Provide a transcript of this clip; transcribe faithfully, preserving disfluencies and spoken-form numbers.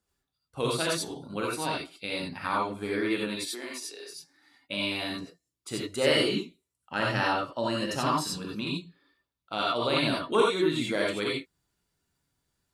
post-high school and what it's like and how varied of an experience it is. And today, I have Elena Thompson with me. Uh, Elena, what year did you graduate?